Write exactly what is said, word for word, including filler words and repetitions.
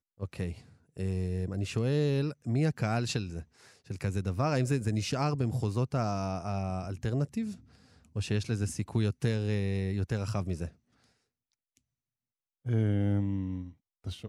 אוקיי. אני שואל, מי הקהל של זה? של כזה דבר? האם זה, זה נשאר במחוזות האלטרנטיב? או שיש לזה סיכוי יותר, יותר רחב מזה?